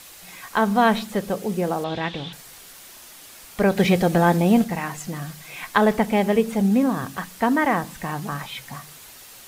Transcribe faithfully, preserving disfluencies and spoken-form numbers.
A Vášce to udělalo radost. Protože to byla nejen krásná, ale také velice milá a kamarádská Váška.